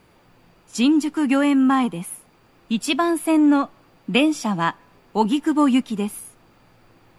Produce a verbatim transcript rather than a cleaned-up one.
新宿御苑前です。いちばん線の電車は荻窪行きです。